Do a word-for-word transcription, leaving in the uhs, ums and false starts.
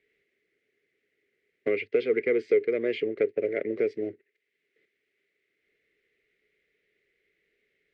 أنا ما شفتهاش قبل كده، بس لو كده ماشي ممكن اتفرج ع- ممكن اسمعها.